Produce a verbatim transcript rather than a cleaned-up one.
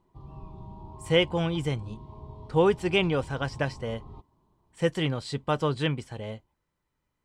成婚以前に統一原理を探し出して摂理の出発を準備され、